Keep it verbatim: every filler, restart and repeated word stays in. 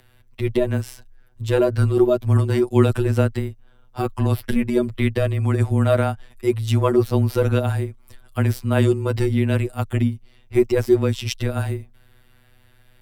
Tetanus, ज्याला धनुर्वात म्हणूनही ओळखले जाते, हा क्लोस्ट्रिडियम टिटॅनीमुळे होणारा एक जीवाणू संसर्ग आहे आणि स्नायूंमध्ये येणारी आकडी हे त्याचे वैशिष्ट्य आहे.